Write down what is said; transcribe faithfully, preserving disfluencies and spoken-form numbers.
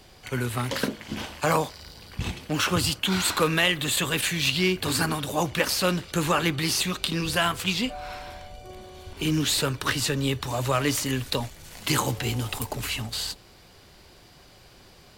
peut le vaincre. Alors, on choisit tous, comme elle, de se réfugier dans un endroit où personne peut voir les blessures qu'il nous a infligées. Et nous sommes prisonniers pour avoir laissé le temps dérober notre confiance.